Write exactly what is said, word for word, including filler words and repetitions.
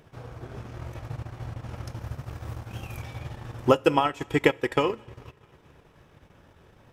Let the monitor pick up the code.